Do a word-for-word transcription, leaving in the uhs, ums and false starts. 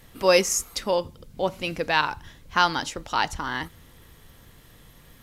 boys talk or think about how much reply time